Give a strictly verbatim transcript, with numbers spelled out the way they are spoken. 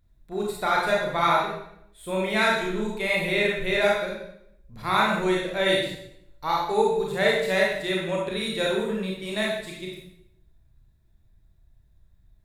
पूछताछक बाद सोमयाजुलूकेँ हेरफेरक भान होइत अछि आ ओ बुझैत छथि जे मोन्ट्री जरूर नितिनक चिकित्सा